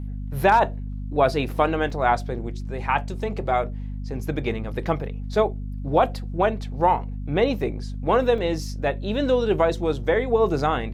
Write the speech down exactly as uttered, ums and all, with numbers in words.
that was a fundamental aspect which they had to think about since the beginning of the company. So what went wrong? Many things. One of them is that even though the device was very well designed,